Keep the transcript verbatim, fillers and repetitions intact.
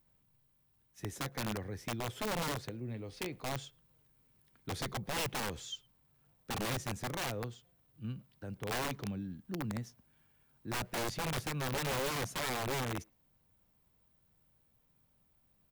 Se sacan los residuos sólidos, el lunes los secos, los ecopuntos permanecen cerrados, ¿m? tanto hoy como el lunes. La atención va a ser normal de sábado a